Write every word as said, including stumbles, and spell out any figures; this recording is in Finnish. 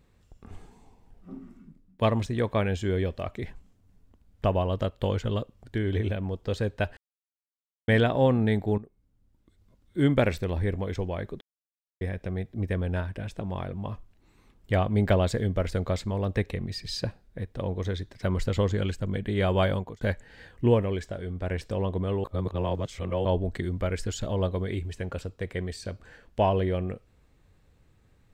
varmasti jokainen syö jotakin tavalla tai toisella tyylillä, mutta se, että meillä on niin kuin ympäristöllä on hirmo iso vaikutus siihen, että miten me nähdään sitä maailmaa ja minkälaisen ympäristön kanssa me ollaan tekemisissä, että onko se sitten tämmöistä sosiaalista mediaa vai onko se luonnollista ympäristöä, ollaanko me kaupunkiympäristössä, ollaanko me ihmisten kanssa tekemissä paljon